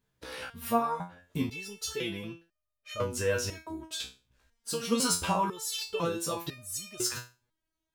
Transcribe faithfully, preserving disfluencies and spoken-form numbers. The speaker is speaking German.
war in diesem Training schon sehr, sehr gut. Zum Schluss ist Paulus stolz auf den Siegeskranz